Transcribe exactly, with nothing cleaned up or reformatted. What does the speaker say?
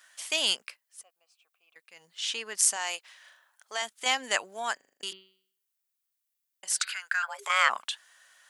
think, said Mister Peterkin, she would say, let them that want the best can go without.